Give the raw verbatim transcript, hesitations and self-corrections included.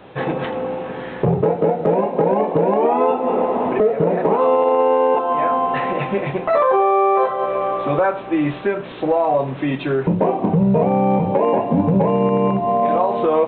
So that's the synth slalom feature. And also